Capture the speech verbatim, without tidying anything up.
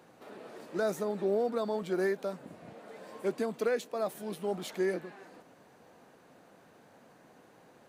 lesão do ombro à mão direita. Eu tenho três parafusos no ombro esquerdo.